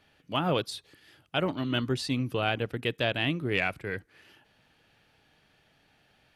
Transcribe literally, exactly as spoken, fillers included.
Wow, it's I don't remember seeing Vlad ever get that angry after